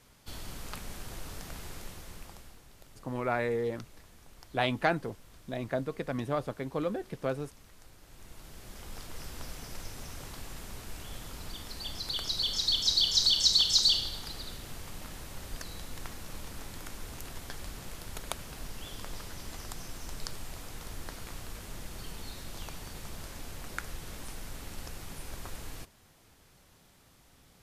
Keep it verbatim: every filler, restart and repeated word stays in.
Como la de, la de Encanto. La de Encanto que también se basó acá en Colombia, que todas esas...